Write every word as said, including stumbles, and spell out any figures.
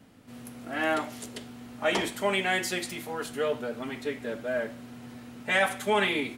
Well, I used twenty-nine sixty-fourths drill bit. Let me take that back. Half twenty